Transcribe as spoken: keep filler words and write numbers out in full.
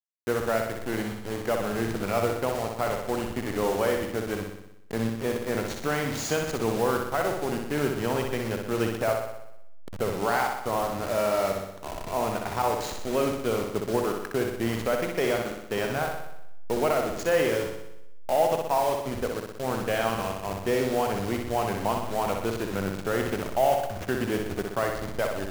Democrats, including Governor Newsom and others, don't want Title forty-two to go away because in, in, in, in a strange sense of the word, Title forty-two is the only thing that's really kept the wraps on uh, on how explosive the border could be. So I think they understand that. But what I would say is all the policies that were torn down on, on day one and week one and month one of this administration all contributed to the crisis that we're